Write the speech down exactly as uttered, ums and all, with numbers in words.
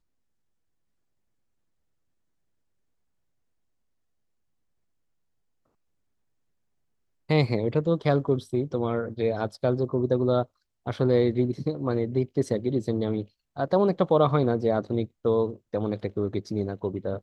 হ্যাঁ হ্যাঁ, ওটা তো খেয়াল করছি তোমার, যে আজকাল যে কবিতাগুলা আসলে রি- মানে দেখতেছি আর কি রিসেন্টলি আমি, আহ, তেমন একটা পড়া হয় না, যে আধুনিক তো তেমন একটা কেউ চিনি না কবিতা